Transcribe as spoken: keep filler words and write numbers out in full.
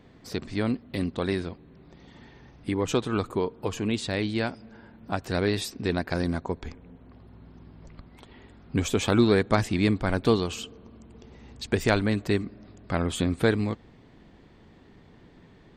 Concepción en Toledo, y vosotros los que os unís a ella a través de la cadena COPE. Nuestro saludo de paz y bien para todos, especialmente para los enfermos